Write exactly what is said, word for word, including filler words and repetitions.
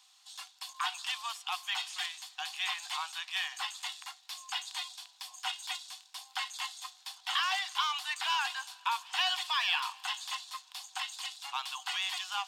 and give us a victory again and again. I am the God of hellfire, and the wages of